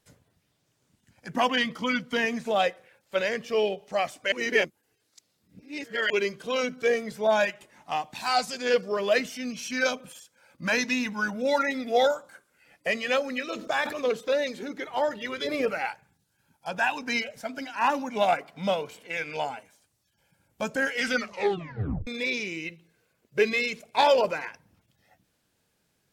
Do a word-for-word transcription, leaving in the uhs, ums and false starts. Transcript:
It probably include things like financial prosperity. It would include things like uh, positive relationships, maybe rewarding work. And you know, when you look back on those things, who could argue with any of that? Uh, that would be something I would like most in life. But there is an need beneath all of that.